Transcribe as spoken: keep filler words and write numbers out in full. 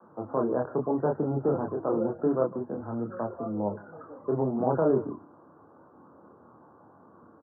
Sorry একশো পঞ্চাশের নিচে থাকে তাহলে বুঝতেই পারতেছেন হান্ড্রেড পার্সেন্ট লস। এবং মর্টালিটি